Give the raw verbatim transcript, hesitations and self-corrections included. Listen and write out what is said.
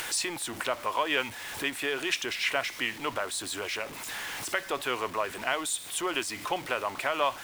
sind zu Klappereien, die für ein richtig Schlechbild nur auszusuchen. Spektateure bleiben aus, Zule sind komplett am Keller,